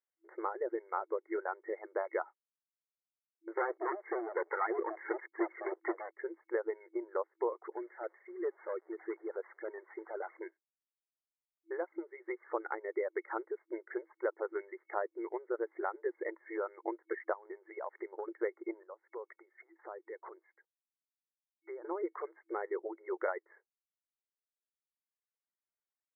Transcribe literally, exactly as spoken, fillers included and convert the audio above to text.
Malerin Margot Jolante Hemberger. Seit neunzehnhundertdreiundfünfzig lebte die Künstlerin in Losburg und hat viele Zeugnisse ihres Könnens hinterlassen. Lassen Sie sich von einer der bekanntesten Künstlerpersönlichkeiten unseres Landes entführen und bestaunen Sie auf dem Rundweg in Losburg die Vielfalt der Kunst. Der neue Kunstmeile Audio Guide.